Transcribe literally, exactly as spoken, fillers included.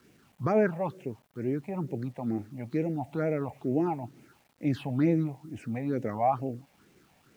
Va a haber rostros, pero yo quiero un poquito más. Yo quiero mostrar a los cubanos en su medio, en su medio de trabajo,